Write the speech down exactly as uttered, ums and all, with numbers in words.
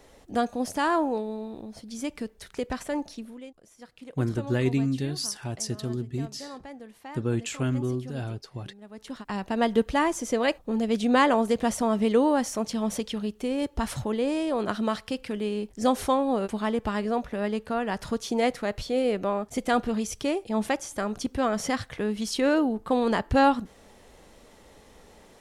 d'un constat où on, on se disait que toutes les personnes qui voulaient circuler autrement qu'en voiture, When the bleeding dust had settled a bit, the boy trembled outward. La voiture a pas mal de place et c'est vrai qu'on avait du mal en se déplaçant à vélo à se sentir en sécurité, pas frôler. On a remarqué que les enfants, pour aller par exemple à l'école à trottinette ou à pied, eh ben, c'était un peu risqué. Et en fait, c'était un petit peu un cercle vicieux où quand on a peur